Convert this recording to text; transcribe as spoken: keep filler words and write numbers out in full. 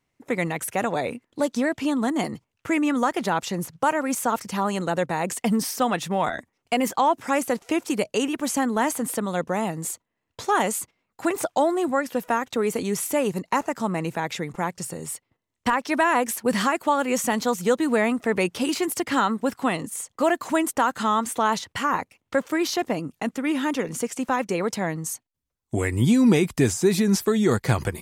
for your next getaway, like European linen, premium luggage options, buttery soft Italian leather bags, and so much more. And is all priced at fifty to eighty percent less than similar brands. Plus, Quince only works with factories that use safe and ethical manufacturing practices. Pack your bags with high-quality essentials you'll be wearing for vacations to come with Quince. Go to quince.com slash pack for free shipping and three sixty-five day returns. When you make decisions for your company,